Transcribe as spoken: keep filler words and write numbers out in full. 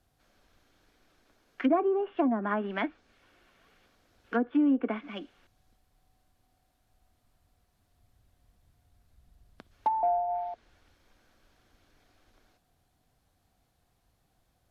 下り列車が参ります。ご注意ください。